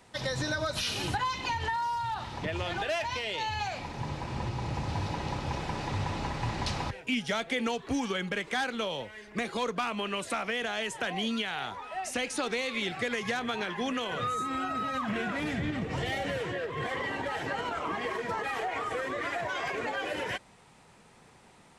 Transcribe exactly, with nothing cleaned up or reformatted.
Hay que decirle a vos. ¡Bréquenlo! ¡Que lo embreque! Y ya que no pudo embrecarlo, mejor vámonos a ver a esta niña. Sexo débil, que le llaman algunos.